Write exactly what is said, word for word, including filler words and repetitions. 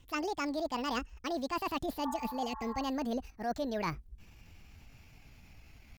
चांगली कामगिरी करणाऱ्या आणि विकासासाठी सज्ज असलेल्या कंपन्यांमधील रोखे निवडा.